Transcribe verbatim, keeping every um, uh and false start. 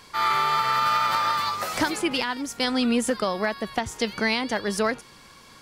Come see the Addams Family musical. We're at the Festive Grand at Resorts.